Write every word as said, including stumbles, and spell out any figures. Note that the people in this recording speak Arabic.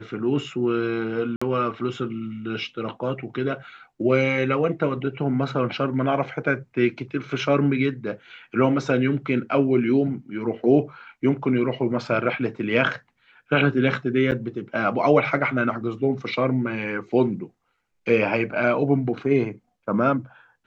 فلوس واللي هو فلوس الاشتراكات وكده. ولو انت وديتهم مثلا شرم، انا اعرف حتت كتير في شرم جدا اللي هو مثلا يمكن اول يوم يروحوه يمكن يروحوا مثلا رحله اليخت. رحله اليخت ديت بتبقى أبو اول حاجه احنا هنحجز لهم في شرم آه، فندق، آه، هيبقى اوبن بوفيه. تمام.